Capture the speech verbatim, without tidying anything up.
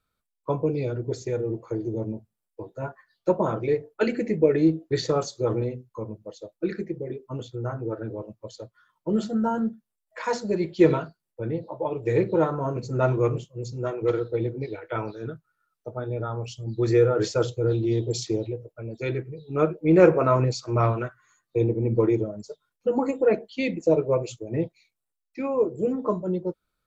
कम्पनीहरूको सेयरहरू खरिद गर्नु पर्दा तपाईहरुले अलिकति बढी रिसर्च गर्ने गर्नुपर्छ, अलिकति बढी अनुसन्धान गर्ने गर्नुपर्छ। अनुसन्धान खास गरी केमा भने अब अरु धेरै कुरामा अनुसन्धान गर्नुस्, अनुसन्धान गरेर कहिले पनि घाटा हुँदैन। तपाईले राम्रोसँग बुझेर रिसर्च गरेर लिएको शेयरले तपाईलाई जहिले पनि विनर बनाउने सम्भावना जहिले पनि बढिरहन्छ। र मुख्य कुरा के विचार गर्नुस् भने त्यो जुन कम्पनीको